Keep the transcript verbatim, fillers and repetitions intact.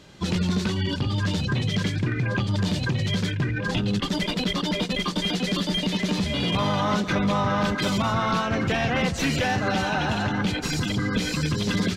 Come on, come on, and get it together.